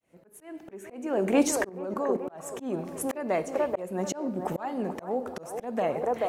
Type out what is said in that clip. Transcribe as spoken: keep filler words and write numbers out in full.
Пациент происходил от греческого глагола «пласкин» – «страдать» и означал буквально того, кто страдает.